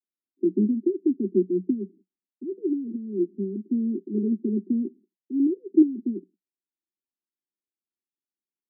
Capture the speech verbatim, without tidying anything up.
It can be difficult for people, so I think that guy is hard to release the report. And that's not that